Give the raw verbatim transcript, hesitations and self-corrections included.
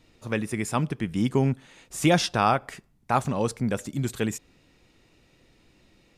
weil diese gesamte Bewegung sehr stark davon ausging, dass die Industrialisierung